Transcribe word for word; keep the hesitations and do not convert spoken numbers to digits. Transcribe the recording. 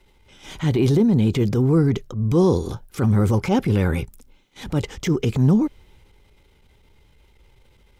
had eliminated the word bull from her vocabulary, but to ignore